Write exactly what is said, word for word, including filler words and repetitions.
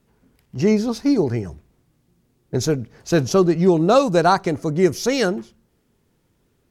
Jesus healed him and said, said, so that you'll know that I can forgive sins,